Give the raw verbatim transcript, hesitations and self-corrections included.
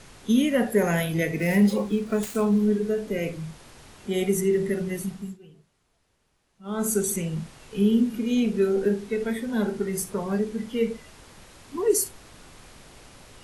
ir até lá em Ilha Grande e passar o número da tag. E aí eles viram que era o mesmo pinguim. Nossa, assim, incrível. Eu fiquei apaixonada pela história, porque não